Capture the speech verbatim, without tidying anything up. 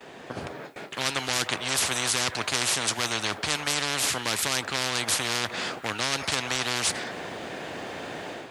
on the market used for these applications, whether they're pin meters from my fine colleagues here or non-pin meters.